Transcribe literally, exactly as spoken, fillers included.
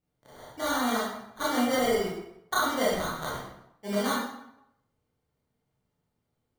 那他们在放这个小孩，我们呢？